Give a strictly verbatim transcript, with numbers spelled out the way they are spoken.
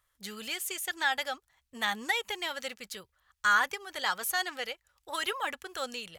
Julius Caesar നാടകം നന്നായി തന്നെ അവതരിപ്പിച്ചു. ആദ്യം മുതൽ അവസാനം വരെ ഒരു മടുപ്പും തോന്നിയില്ല.